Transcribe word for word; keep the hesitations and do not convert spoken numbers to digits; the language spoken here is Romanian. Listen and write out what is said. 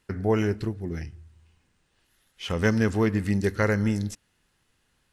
bolile trupului și avem nevoie de vindecarea minții.